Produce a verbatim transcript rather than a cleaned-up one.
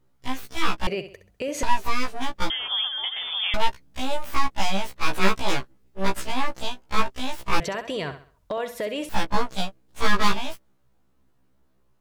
इसके अतिरिक्त इस रिजर्व में तीन सौ तेईस प्रजातियां मछलियों की अड़तीस प्रजातियां और सरीसृपों की चौवालीस